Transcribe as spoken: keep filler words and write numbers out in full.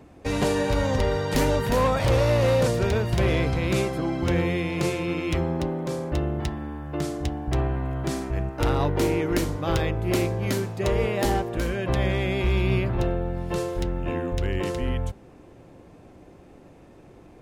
Will forever fade away, and I'll be reminding you day after day. You may be